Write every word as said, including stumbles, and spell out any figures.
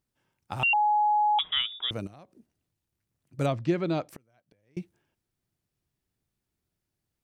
I've given up, but I've given up for that day.